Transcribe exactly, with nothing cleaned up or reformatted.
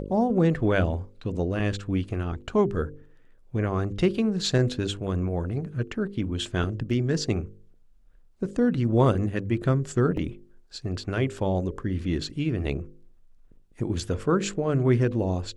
All went well till the last week in October, when on taking the census one morning, a turkey was found to be missing. The thirty-one had become thirty since nightfall the previous evening. It was the first one we had lost